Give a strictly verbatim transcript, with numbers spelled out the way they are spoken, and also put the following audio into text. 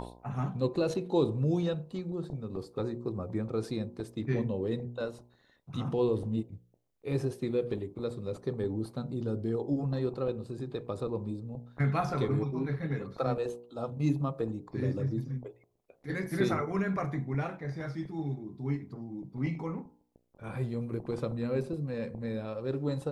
Ajá, No clásicos muy antiguos, sino los clásicos más bien recientes, tipo sí, noventas, ajá. tipo dos mil. Ese estilo de películas son las que me gustan y las veo una y otra vez. No sé si te pasa lo mismo, Me pasa que con un veo montón de una y géneros, otra sí. vez la misma película, Sí, la sí, sí, misma sí. película. ¿Tienes, tienes Sí. alguna en particular que sea así tu, tu, tu, tu ícono? Ay, hombre, pues a mí a veces me, me da vergüenza